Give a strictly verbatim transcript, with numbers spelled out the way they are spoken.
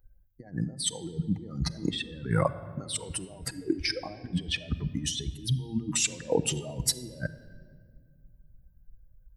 Yani nasıl oluyor bu yöntem işe yarıyor? Nasıl otuz altı ile üçü ayrıca çarpıp yüz sekiz bulduk, sonra otuz altı ile